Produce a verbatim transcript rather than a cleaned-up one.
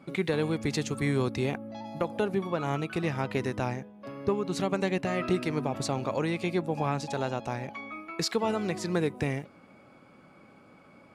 की डरे हुए पीछे छुपी हुई होती है। डॉक्टर भी वो बनाने के लिए हाँ कह देता है। तो वो दूसरा बंदा कहता है ठीक है मैं वापस आऊँगा, और ये कह के वो वहाँ से चला जाता है। इसके बाद हम नेक्स्ट सीन में देखते हैं